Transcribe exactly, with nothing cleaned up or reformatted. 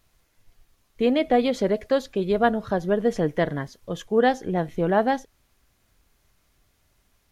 Tiene tallos erectos que llevan hojas verdes alternas, oscuras, lanceoladas.